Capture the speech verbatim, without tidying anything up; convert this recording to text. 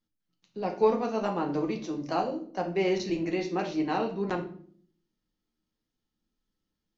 La corba de demanda horitzontal també és l'ingrés marginal d'una empresa.